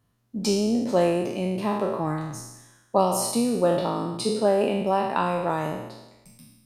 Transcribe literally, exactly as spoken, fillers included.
Dean played in Capricorns, while Stu went on to play in Black Eye Riot.